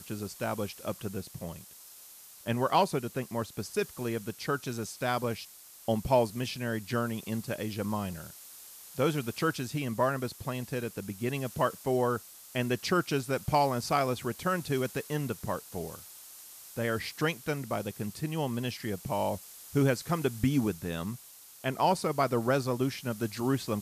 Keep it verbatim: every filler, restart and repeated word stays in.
churches established up to this point. And we're also to think more specifically of the churches established on Paul's missionary journey into Asia Minor. Those are the churches he and Barnabas planted at the beginning of part four, and the churches that Paul and Silas returned to at the end of part four. They are strengthened by the continual ministry of Paul, who has come to be with them, and also by the resolution of the Jerusalem